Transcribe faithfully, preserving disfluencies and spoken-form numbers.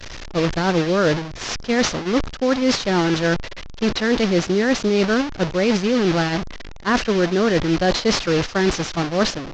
but without a word, scarce a look toward his challenger, he turned to his nearest neighbor, a brave Zealand lad, afterward noted in Dutch history Francis van Orsum.